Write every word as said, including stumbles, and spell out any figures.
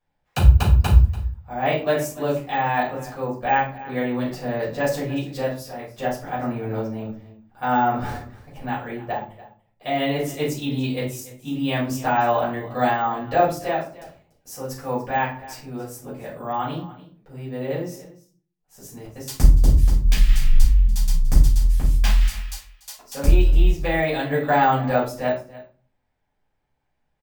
All right, let's look at, let's go back. We already went to Jester Heat, Jesper, I don't even know his name. Um, I cannot read that. And it's it's E D, it's E D M style underground dubstep. So let's go back to, let's look at Ronnie, I believe it is. Let's listen to this. So he, he's very underground dubstep.